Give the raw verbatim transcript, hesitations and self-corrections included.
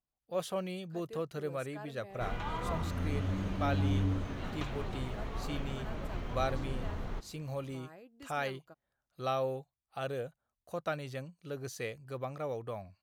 अश'नि बौद्ध धोरोमारि बिजाबफ्रा संस्कृत, पाली, तिब्बती, चीनी, बार्मी, सिंहली, थाई, लाअ' आरो ख'टानीजों लोगोसे गोबां रावआव दं।